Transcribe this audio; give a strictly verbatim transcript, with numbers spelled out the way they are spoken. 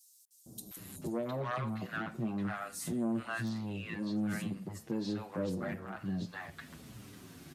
The world cannot be crowned unless he is raised with the silver spread around his neck.